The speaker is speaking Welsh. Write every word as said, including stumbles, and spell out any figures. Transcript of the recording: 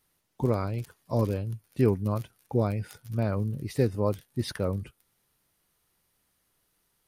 Gwraig, oren, diwrnod, gwaith, mewn eisteddfod, disgownt.